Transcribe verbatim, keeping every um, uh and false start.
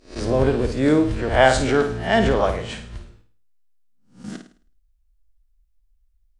is loaded with you, your passenger, and your luggage.